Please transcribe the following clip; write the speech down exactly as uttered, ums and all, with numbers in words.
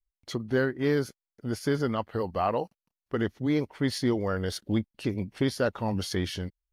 So there is, this is an uphill battle, but if we increase the awareness, we can increase that conversation,